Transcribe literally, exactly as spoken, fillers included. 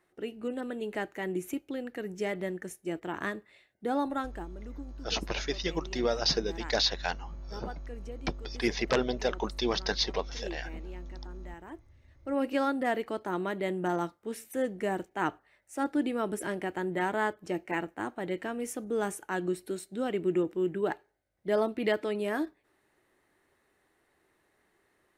guna meningkatkan disiplin kerja dan kesejahteraan dalam rangka mendukung tugas. La superficie cultivada se dedica a secano, principalmente al cultivo extensivo de cereal. Perwakilan dari Kotama dan Balakpus Segartap satu di Mabes Angkatan Darat Jakarta pada Kamis sebelas Agustus dua ribu dua puluh dua. Dalam pidatonya,